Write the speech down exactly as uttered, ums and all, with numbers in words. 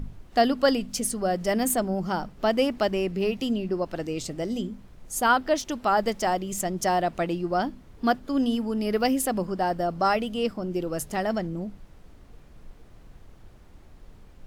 ತಲುಪಲಿಚ್ಛಿಸುವ ಜನಸಮೂಹ ಪದೇ ಪದೇ ಭೇಟಿ ನೀಡುವ ಪ್ರದೇಶದಲ್ಲಿ ಸಾಕಷ್ಟು ಪಾದಚಾರಿ ಸಂಚಾರ ಪಡೆಯುವ ಮತ್ತು ನೀವು ನಿರ್ವಹಿಸಬಹುದಾದ ಬಾಡಿಗೆ ಹೊಂದಿರುವ ಸ್ಥಳವನ್ನು